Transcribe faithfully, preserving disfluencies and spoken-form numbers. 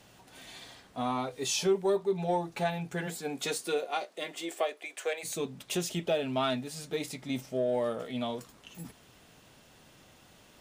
Uh, it should work with more Canon printers than just the M G fifty twenty, so just keep that in mind. This is basically for, you know,